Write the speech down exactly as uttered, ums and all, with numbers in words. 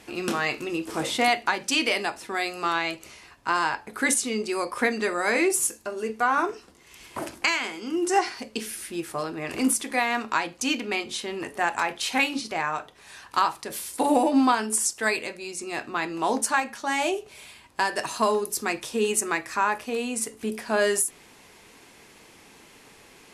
in my mini pochette. I did end up throwing my uh, Christian Dior Creme de Rose lip balm. And if you follow me on Instagram, I did mention that I changed out after four months straight of using it, my multi-clay uh, that holds my keys and my car keys, because